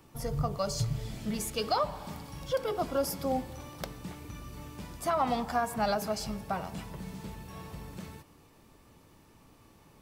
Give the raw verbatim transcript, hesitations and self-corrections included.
kogoś bliskiego, żeby po prostu cała mąka znalazła się w balonie.